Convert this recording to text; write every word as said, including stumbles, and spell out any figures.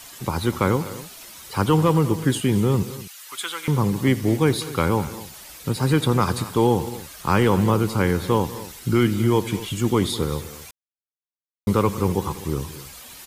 맞을까요? 자존감을 높일 수 있는 구체적인 방법이 뭐가 있을까요? 사실 저는 아직도 아이 엄마들 사이에서 늘 이유 없이 기죽어 있어요. 정답으로 그런 것 같고요.